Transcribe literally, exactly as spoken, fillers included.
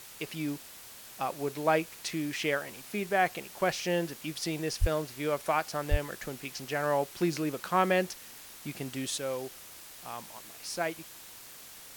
if you uh, would like to share any feedback, any questions, if you've seen these films, if you have thoughts on them or Twin Peaks in general, please leave a comment. You can do so um, on my site.